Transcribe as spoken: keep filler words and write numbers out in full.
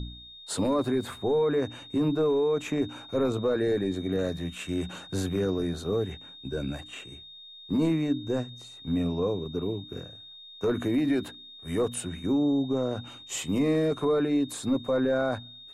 Смотрит в поле, инда очи разболелись, глядячи, с белой зори до ночи. Не видать милого друга, только видит, вьется вьюга, снег валится на поля,